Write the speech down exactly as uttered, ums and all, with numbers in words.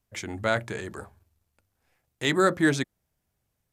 Back to Aber. Aber appears